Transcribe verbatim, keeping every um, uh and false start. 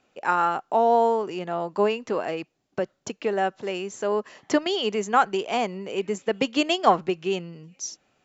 are all, you know, going to a particular place. So to me, it is not the end, it is the beginning of begins.